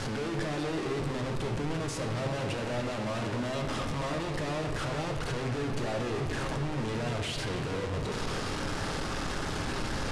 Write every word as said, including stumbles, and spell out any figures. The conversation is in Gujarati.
ગઈકાલે એક મહત્વપૂર્ણ સભામાં જવાના માર્ગમાં મારી કાર ખરાબ થઈ ગઈ ત્યારે હું નિરાશ થઈ ગયો હતો.